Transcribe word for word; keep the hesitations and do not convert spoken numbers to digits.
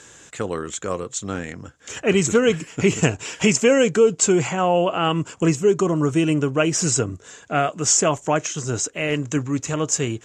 Killers got its name. And he's very he, he's very good to how, um, well, he's very good on revealing the racism, uh, the self-righteousness and the brutality